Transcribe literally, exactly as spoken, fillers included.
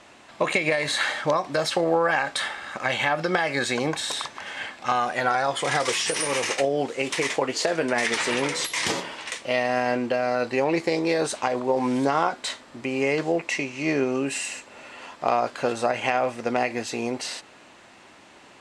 Okay guys, well that's where we're at. I have the magazines, uh, and I also have a shitload of old A K forty-seven magazines, and uh, the only thing is I will not be able to use, because uh, I have the magazines,